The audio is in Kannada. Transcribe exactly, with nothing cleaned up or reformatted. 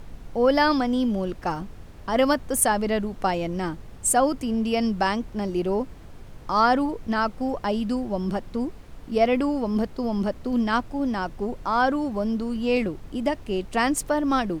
ಓಲಾ ಮನಿ ಮೂಲ್ಕ ಅರವತ್ತು ಸಾವಿರ ರೂಪಾಯನ್ನ ಸೌಥ್ ಇಂಡಿಯನ್ ಬ್ಯಾಂಕ್ ನಲ್ಲಿರೋ ಆರು ನಾಲ್ಕು ಐದು ಒಂಬತ್ತು ಎರಡು ಒಂಬತ್ತು ಒಂಬತ್ತು ನಾಲ್ಕು ನಾಲ್ಕು ಆರು ಒಂದು ಏಳು ಇದಕ್ಕೆ ಟ್ರಾನ್ಸ್‌ಫ಼ರ್ ಮಾಡು